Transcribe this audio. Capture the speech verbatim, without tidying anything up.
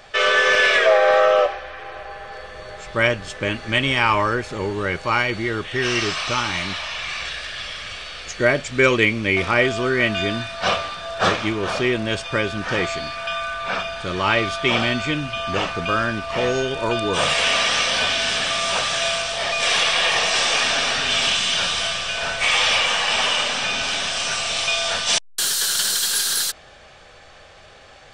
Brad spent many hours over a five-year period of time scratch building the Heisler engine that you will see in this presentation. It's a live steam engine built to burn coal or wood.